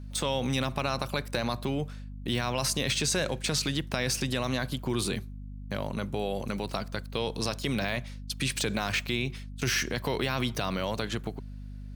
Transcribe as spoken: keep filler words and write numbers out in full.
co mě napadá takhle k tématu, já vlastně ještě se občas lidi ptají, jestli dělám nějaký kurzy, jo, nebo, nebo tak, tak to zatím ne, spíš přednášky, což jako já vítám, jo, takže pokud